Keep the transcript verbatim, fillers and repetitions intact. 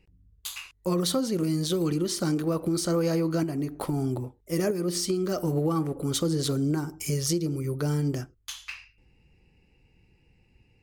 Olusozi Rwenzori lusangibwa ku nsalo ya Uganda ne Congo era lwe lusinga obuwanvu ku nsozi zonna eziri mu Uganda.